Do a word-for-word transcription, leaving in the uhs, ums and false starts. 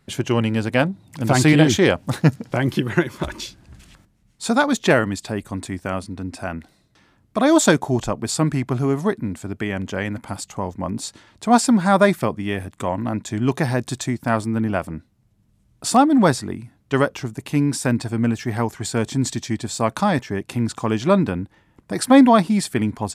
Thanks for joining us again, and Thank see you, you next year. Thank you very much. So that was Jeremy's take on two thousand ten. But I also caught up with some people who have written for the B M J in the past twelve months to ask them how they felt the year had gone and to look ahead to two thousand eleven. Simon Wesley, Director of the King's Centre for Military Health Research Institute of Psychiatry at King's College London, explained why he's feeling positive